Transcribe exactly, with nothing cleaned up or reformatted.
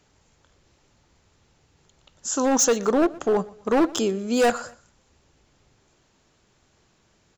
слушать группу руки вверх